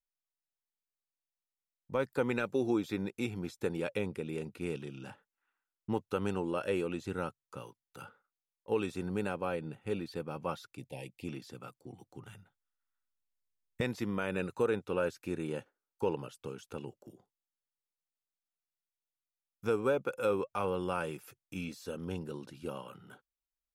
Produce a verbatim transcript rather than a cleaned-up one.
Vaikka minä puhuisin ihmisten ja enkelien kielillä, mutta minulla ei olisi rakkautta, olisin minä vain helisevä vaski tai kilisevä kulkunen. Ensimmäinen korintolaiskirje, kolmastoista luku. The web of our life is a mingled yarn.